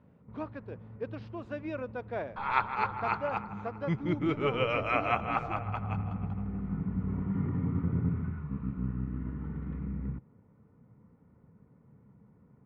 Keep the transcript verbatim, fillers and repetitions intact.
Как это? Это что за вера такая? Когда, когда ты убивал...